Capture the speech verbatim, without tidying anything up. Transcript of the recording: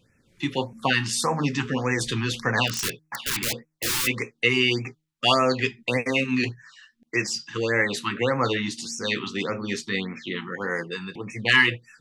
people find so many different ways to mispronounce it. Egg, egg, ugg, eng. It's hilarious. My grandmother used to say it was the ugliest name she ever heard. And when she married